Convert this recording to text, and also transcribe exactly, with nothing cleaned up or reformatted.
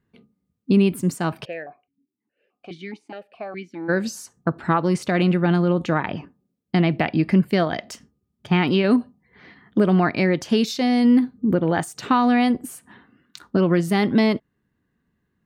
You need some self-care because your self-care reserves are probably starting to run a little dry. And I bet you can feel it. Can't you? A little more irritation, a little less tolerance, a little resentment.